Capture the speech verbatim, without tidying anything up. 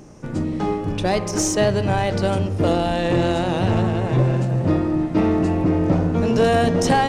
Tried to set the night on fire, and the time